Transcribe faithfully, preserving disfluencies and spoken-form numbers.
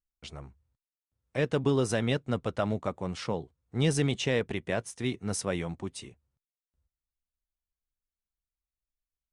Это было заметно потому, как он шел, не замечая препятствий на своем пути.